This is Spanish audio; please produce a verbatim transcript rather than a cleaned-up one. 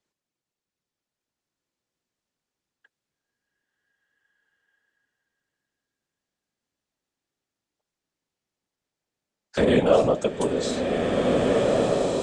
Sí, no, no te apures.